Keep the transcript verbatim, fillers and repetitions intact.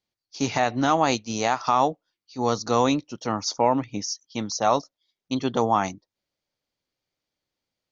He had no idea how he was going to transform his, himself into the wind.